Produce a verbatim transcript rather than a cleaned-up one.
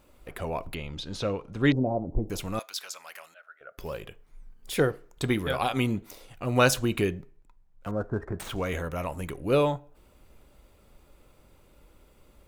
co-op games. And so the reason I haven't picked this one up is because I'm like, I'll never get it played. Sure. To be real. Yeah. I mean, unless we could, unless this could sway her, but I don't think it will.